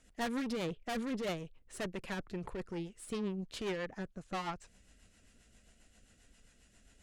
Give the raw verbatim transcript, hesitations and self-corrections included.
"Every day, every day," said the captain quickly, seeming cheered at the thought.